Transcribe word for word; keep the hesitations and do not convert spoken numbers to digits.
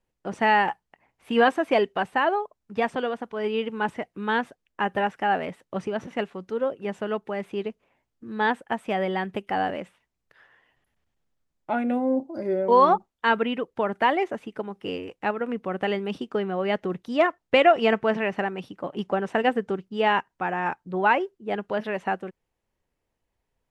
O sea, si vas hacia el pasado, ya solo vas a poder ir más, a- más atrás cada vez. O si vas hacia el futuro, ya solo puedes ir más hacia adelante cada vez. Ay, no. O em, abrir portales, así como que abro mi portal en México y me voy a Turquía, pero ya no puedes regresar a México. Y cuando salgas de Turquía para Dubái, ya no puedes regresar a Turquía.